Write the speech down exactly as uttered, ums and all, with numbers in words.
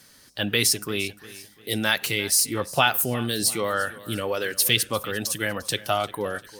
And basically, in that case, your platform is your, you know, whether it's Facebook or Instagram or TikTok or